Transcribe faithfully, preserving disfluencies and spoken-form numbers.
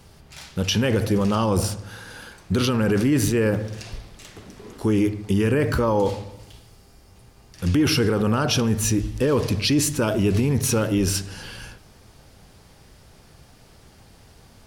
Znači, negativan nalaz državne revizije koji je rekao bivšoj gradonačelnici, evo ti čista jedinica iz